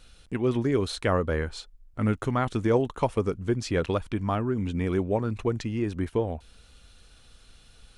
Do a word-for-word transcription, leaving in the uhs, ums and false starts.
It was Leo's Scarabaeus, and had come out of the old coffer that Vinci had left in my rooms nearly one and twenty years before.